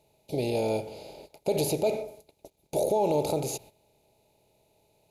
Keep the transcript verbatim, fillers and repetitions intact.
Mais euh, en fait, je sais pas pourquoi on est en train d'essayer